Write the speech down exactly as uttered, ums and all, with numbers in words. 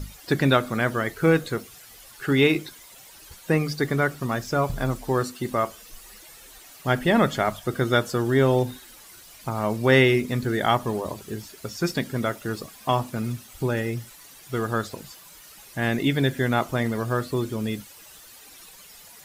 to conduct whenever I could, to create things to conduct for myself, and of course keep up my piano chops, because that's a real uh, way into the opera world, is assistant conductors often play the rehearsals. And even if you're not playing the rehearsals, you'll need